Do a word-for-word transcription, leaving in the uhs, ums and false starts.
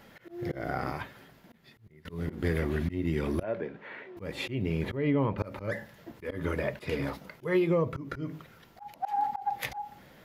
Yeah, she needs a little bit of remedial loving. What she needs. Where you going, Pup Pup? There go that tail. Where you going, Poop Poop?